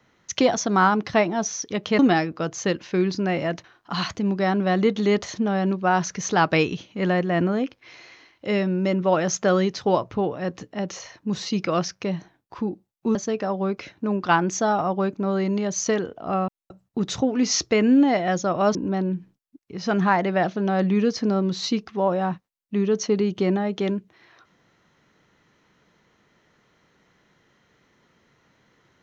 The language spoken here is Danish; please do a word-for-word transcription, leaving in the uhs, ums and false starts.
sker så meget omkring os. Jeg kender mærket godt selv følelsen af, at åh, det må gerne være lidt let, når jeg nu bare skal slappe af, eller et eller andet, ikke? Øh, men hvor jeg stadig tror på, at, at musik også skal kunne ud og rykke nogle grænser, og rykke noget ind i os selv, og utrolig spændende, altså også, men sådan har jeg det i hvert fald, når jeg lytter til noget musik, hvor jeg lytter til det igen og igen.